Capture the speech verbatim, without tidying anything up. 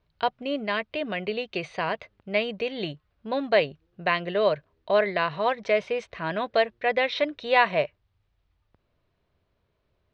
अपनी नाट्य मंडली के साथ नई दिल्ली, मुंबई, बैंगलोर और लाहौर जैसे स्थानों पर प्रदर्शन किया है।